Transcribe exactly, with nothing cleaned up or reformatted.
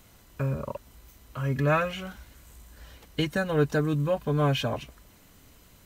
Euh, réglage. Éteindre le tableau de bord pendant la charge.